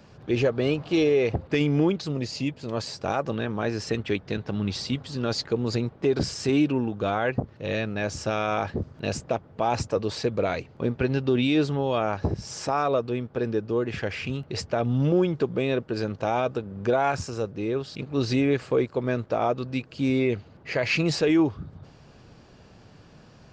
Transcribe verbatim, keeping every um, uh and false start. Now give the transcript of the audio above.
Veja bem que tem muitos municípios no nosso estado, né? Mais de cento e oitenta municípios, e nós ficamos em terceiro lugar é, nessa, nesta pasta do Sebrae. O empreendedorismo, a sala do empreendedor de Xaxim está muito bem representada, graças a Deus. Inclusive foi comentado de que Xaxim saiu